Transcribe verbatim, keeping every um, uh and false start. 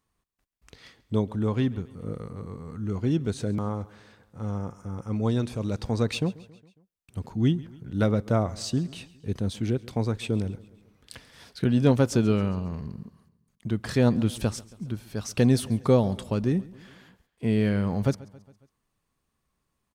Donc le R I B, euh, le R I B, c'est un, un, un moyen de faire de la transaction. Donc oui, l'avatar Silk est un sujet transactionnel. Parce que l'idée en fait c'est de, de, créer un, de, se faire, de faire scanner son corps en trois D. Et euh, en fait,